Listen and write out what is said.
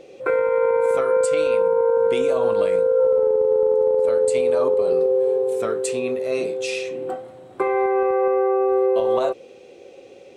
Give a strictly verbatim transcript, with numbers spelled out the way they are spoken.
thirteen, B only. thirteen open. thirteen H. eleven.